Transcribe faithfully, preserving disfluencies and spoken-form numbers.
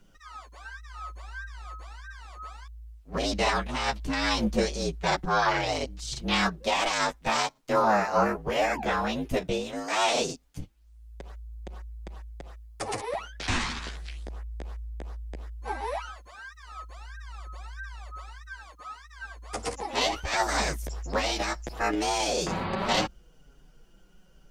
We don't have time to eat the porridge. Now get out that door or we're going to be late. Hey fellas, wait up for me. Hey